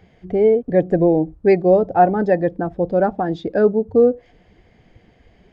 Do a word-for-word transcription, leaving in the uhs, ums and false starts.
tê girtibû. Wê got armanca girtina fotoğrafan jî ew bû ku